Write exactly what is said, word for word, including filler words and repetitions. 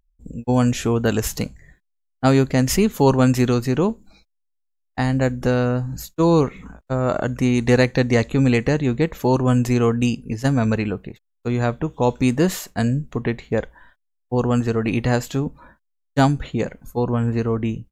go and show the listing. Now you can see four one zero zero, and at the store uh, at the directed the accumulator you get four one zero D is a memory location. So you have to copy this and put it here. Four one zero D, it has to jump here, four one zero D.